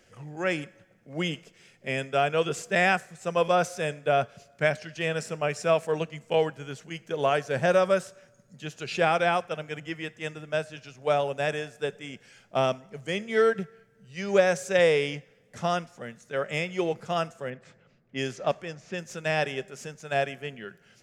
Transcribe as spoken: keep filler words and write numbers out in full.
great week. And I know the staff, some of us, and uh, Pastor Janice and myself are looking forward to this week that lies ahead of us. Just a shout out that I'm going to give you at the end of the message as well, and that is that the um, Vineyard U S A Conference, their annual conference, is up in Cincinnati at the Cincinnati Vineyard.